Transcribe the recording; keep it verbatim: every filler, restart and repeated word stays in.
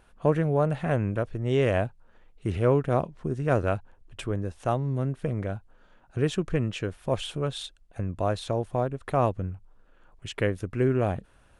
Holding one hand up in the air, he held up with the other, between the thumb and finger, a little pinch of phosphorus and bisulfide of carbon, which gave the blue light.